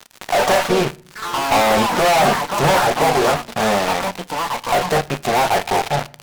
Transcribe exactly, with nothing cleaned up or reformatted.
어차피 어, 이러한 등하갈 거고요. 네. 어차피 등하갈 거고